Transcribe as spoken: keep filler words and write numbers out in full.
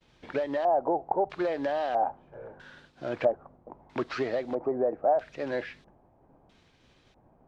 plein air, go go plein air. Tak moet je zeggen, moet je wel vast en